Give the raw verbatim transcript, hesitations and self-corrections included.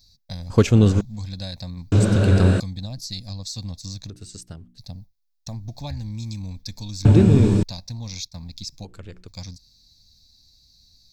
Хоч воно виглядає там стільки там комбінацій, але все одно це закрита система. Ти там, там буквально мінімум, ти коли з людиною, та, ти можеш там якийсь покер, як то кажуть,